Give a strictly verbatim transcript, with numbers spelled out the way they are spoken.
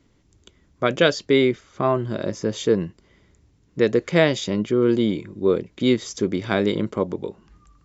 but judge bay found her assertion that the cash and jewellery were gifts to be highly improbable